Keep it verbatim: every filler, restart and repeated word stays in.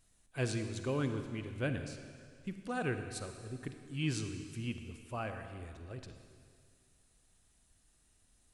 As he was going with me to Venice, he flattered himself that he could easily feed the fire he had lighted.